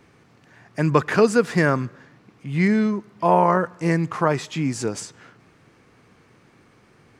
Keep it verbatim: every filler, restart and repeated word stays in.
And because of Him, you are in Christ Jesus.